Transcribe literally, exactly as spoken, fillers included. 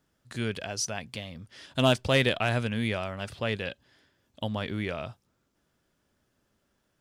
good as that game. And I've played it. I have an Ouya, and I've played it on my Ouya.